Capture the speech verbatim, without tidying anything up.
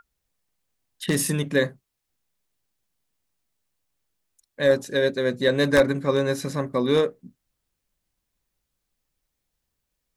Kesinlikle. Evet, evet, evet. Ya ne derdim kalıyor ne sesem kalıyor.